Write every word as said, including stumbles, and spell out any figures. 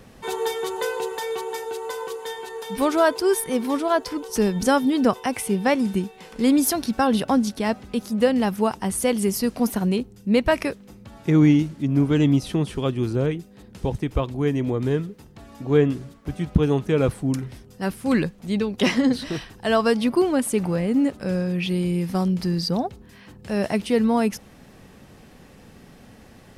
Bonjour à tous et bonjour à toutes, bienvenue dans Accès Validé, l'émission qui parle du handicap et qui donne la voix à celles et ceux concernés, mais pas que. Et oui, une nouvelle émission sur Radio Zai, portée par Gwen et moi-même. Gwen, peux-tu te présenter à la foule ? La foule, dis donc. Alors bah du coup, moi c'est Gwen, euh, j'ai vingt-deux ans, euh, actuellement... Ex-